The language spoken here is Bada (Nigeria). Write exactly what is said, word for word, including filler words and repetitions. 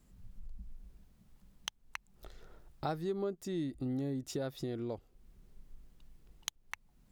Avian menti nyai tiafian lo.